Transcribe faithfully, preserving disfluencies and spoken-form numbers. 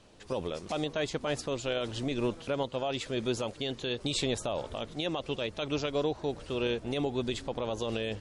problem. Pamiętajcie Państwo, że jak Żmigród remontowaliśmy i był zamknięty, nic się nie stało. Tak? Nie ma tutaj tak dużego ruchu, który nie mógłby być poprowadzony